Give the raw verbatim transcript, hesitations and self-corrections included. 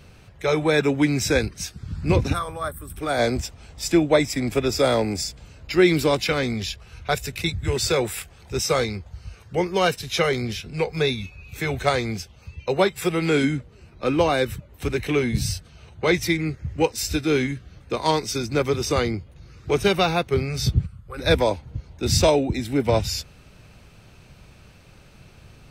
Go where the wind sent. Not how life was planned. Still waiting for the sounds. Dreams are changed. Have to keep yourself the same. Want life to change, not me. Feel kind. Awake for the new. Alive for the clues. Waiting what's to do. The answer's never the same. Whatever happens, whenever, the soul is with us.